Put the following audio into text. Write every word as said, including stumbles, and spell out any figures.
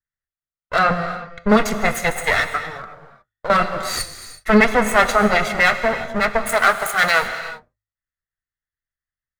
ähm, multiplizierst die einfach nur. Und für mich ist es halt schon so, ich merke, ich merke uns dann auch, dass meine